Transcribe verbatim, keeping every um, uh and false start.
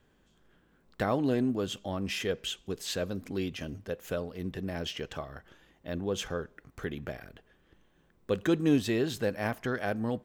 Dao Lin was on ships with seventh Legion that fell into Nazjatar and was hurt pretty bad. But good news is that after Admiral